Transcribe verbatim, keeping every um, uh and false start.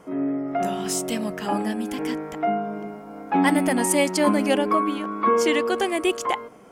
どうしても顔が見たかった。あなたの成長の喜びを知ることができた。